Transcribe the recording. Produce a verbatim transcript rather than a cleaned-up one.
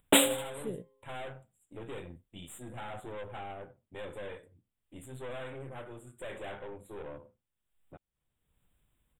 是他有点鄙视他，说他没有在鄙视说他，因为他都是在家工作。